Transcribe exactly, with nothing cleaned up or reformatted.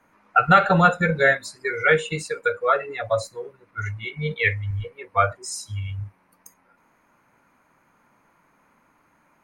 Однако мы отвергаем содержащиеся в докладе необоснованные утверждения и обвинения в адрес Сирии.